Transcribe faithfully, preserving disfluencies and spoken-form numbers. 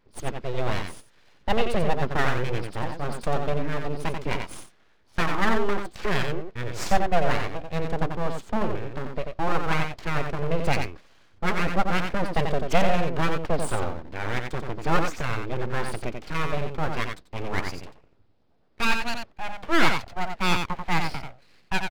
Sent to the U S. The meeting with the foreign ministers was to have been held in Saint Kitts. So almost time and suddenly led into the postponement of the Albright Town meeting. When I put my question to Gillian Van Clissow, director of the Georgetown University Caribbean Project in Washington.